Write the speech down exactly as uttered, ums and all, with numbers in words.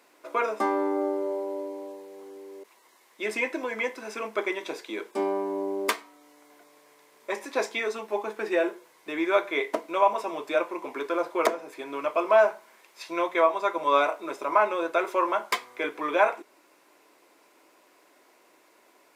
¿De acuerdo? Y el siguiente movimiento es hacer un pequeño chasquido. Este chasquido es un poco especial debido a que no vamos a mutear por completo las cuerdas haciendo una palmada, sino que vamos a acomodar nuestra mano de tal forma que el pulgar